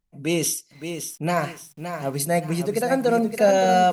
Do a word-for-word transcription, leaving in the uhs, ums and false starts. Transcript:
bis. Nah, nah habis naik bis itu kita kan turun ke